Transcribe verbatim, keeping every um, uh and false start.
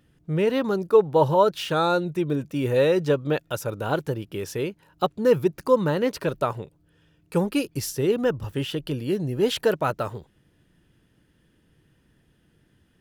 मेरे मन को बहुत शांति मिलती है जब मैं असरदार तरीके से अपने वित्त को मैनेज करता हूँ, क्योंकि इससे मैं भविष्य के लिए निवेश कर पाता हूँ।